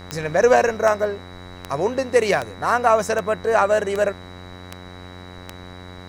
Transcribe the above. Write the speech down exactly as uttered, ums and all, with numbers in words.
சில வருவார் என்றாங்கள் அவ ஒன்றும் தெரியாது. நாங்கள் அவசரப்பட்டு அவர் இவர்